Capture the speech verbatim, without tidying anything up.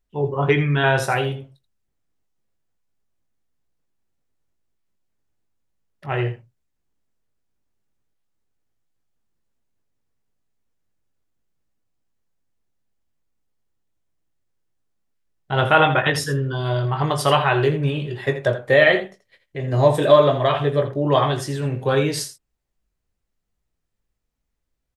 وإبراهيم آه، سعيد. أيوه. انا فعلا بحس ان محمد صلاح علمني الحته بتاعت ان هو في الاول لما راح ليفربول وعمل سيزون كويس.